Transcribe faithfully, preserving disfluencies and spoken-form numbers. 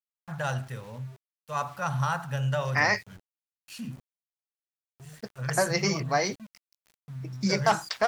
डालते हो तो आपका हाथ गंदा हो जाता है। अरे भाई ये आपका